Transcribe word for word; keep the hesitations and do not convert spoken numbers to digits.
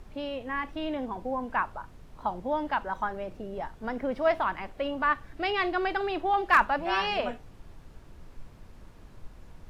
ที่หน้าที่หนึ่งของผู้กำกับอะของผู้กำกับละครเวทีอะมันคือช่วยสอน acting ป่ะไม่งั้นก็ไม่ต้องมีผู้กำกับป่ะพี่